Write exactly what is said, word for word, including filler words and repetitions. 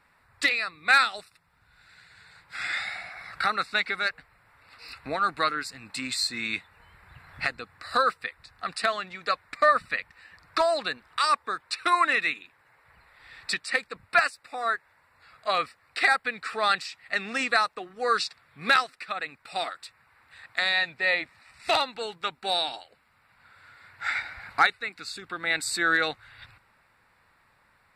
damn mouth. Come to think of it, Warner Brothers in D C had the perfect, I'm telling you, the perfect golden opportunity to take the best part of Cap'n Crunch and leave out the worst mouth-cutting part. And they fumbled the ball. I think the Superman cereal